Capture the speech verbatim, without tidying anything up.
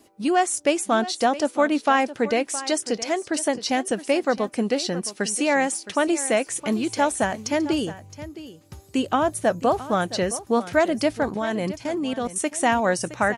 U S space launch Delta forty-five predicts just a ten percent chance of favorable conditions for C R S twenty-six and Eutelsat ten B. The odds that both launches will thread a different one in ten needles six hours apart